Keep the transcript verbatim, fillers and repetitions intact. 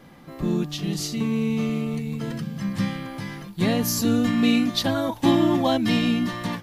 不止息。耶稣名超乎万民，